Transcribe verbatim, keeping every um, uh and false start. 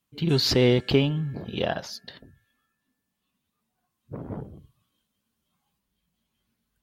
"Did you say king?" he asked.